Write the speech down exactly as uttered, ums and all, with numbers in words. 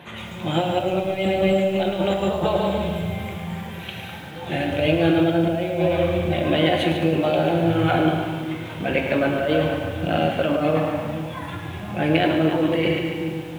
Maraming ano po. Eh, pahinga naman tayo. May maya siguro mga ano, balik naman tayo sa trabaho. Pahinga naman kunti.